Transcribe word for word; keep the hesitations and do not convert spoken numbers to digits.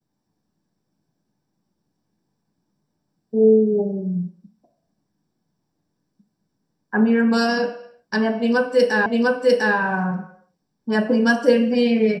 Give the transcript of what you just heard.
O- a minha irmã, a minha prima, te- a prima, te- a minha prima teve